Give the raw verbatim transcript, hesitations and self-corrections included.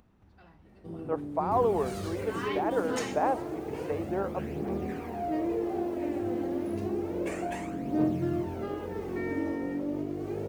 Their followers, or even better, best, you could say they're a